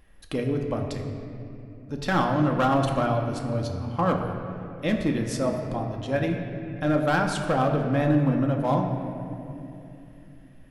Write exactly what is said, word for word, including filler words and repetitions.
Gay with bunting. The town, aroused by all this noise in the harbor, emptied itself upon the jetty, and a vast crowd of men and women of all